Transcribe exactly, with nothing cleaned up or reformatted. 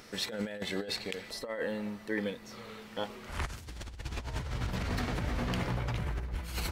We're just gonna manage the risk here. Start in three minutes. Okay.